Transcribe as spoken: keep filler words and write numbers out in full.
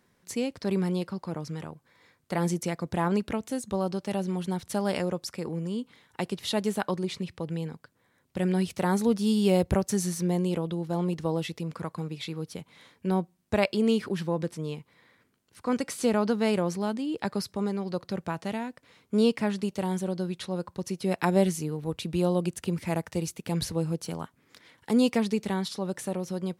ktorý má niekoľko rozmerov. Tranzícia ako právny proces bola doteraz možná v celej Európskej únii, aj keď všade za odlišných podmienok. Pre mnohých trans ľudí je proces zmeny rodu veľmi dôležitým krokom v ich živote, no pre iných už vôbec nie. V kontexte rodovej rozlady, ako spomenul doktor Paterák, nie každý transrodový človek pociťuje averziu voči biologickým charakteristikám svojho tela. A nie každý trans človek sa rozhodne